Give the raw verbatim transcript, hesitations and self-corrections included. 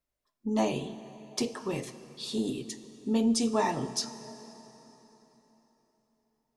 neu digwydd hyd mynd i weld.